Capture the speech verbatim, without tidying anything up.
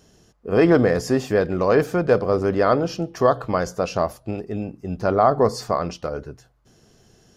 Regelmäßig werden Läufe der brasilianischen Truck-Meisterschaften in Interlagos veranstaltet.